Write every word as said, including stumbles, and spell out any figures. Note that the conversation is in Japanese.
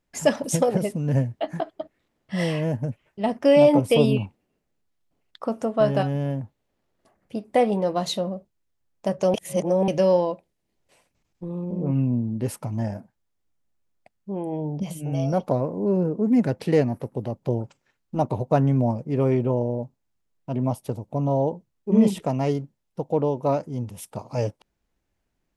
そうそうでです。すね。ええ、楽なんか園っていうその、言葉がええ、ぴったりの場所だと思うんですけど、ううん、んですかね。うんですね。うん、なんか、う、海が綺麗なとこだと、なんか他にもいろいろありますけど、この海しうん。かないところがいいんですか、あえて。